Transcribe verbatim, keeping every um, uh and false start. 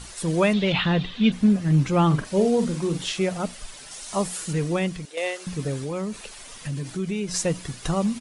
So when they had eaten and drunk all the goods, cheer up, off they went again to their work, and the goody said to Tom,